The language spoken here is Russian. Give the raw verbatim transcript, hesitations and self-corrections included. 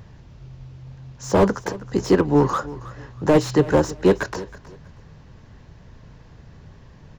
Санкт-Петербург, Дачный проспект,